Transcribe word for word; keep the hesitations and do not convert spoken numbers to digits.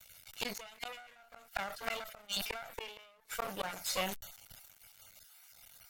Il genere è rapportato nella famiglia delle euforbiacee.